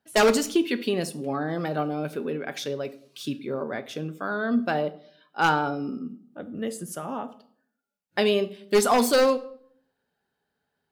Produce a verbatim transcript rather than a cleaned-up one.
That would just keep your penis warm. I don't know if it would actually like keep your erection firm, but um, nice and soft. I mean, there's also